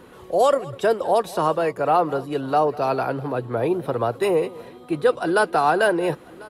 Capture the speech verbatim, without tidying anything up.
और चंद और सहाबा कराम रज़ी अल्लाह ताला अन्हुम अजमाइन फरमाते हैं कि जब अल्लाह ताला ने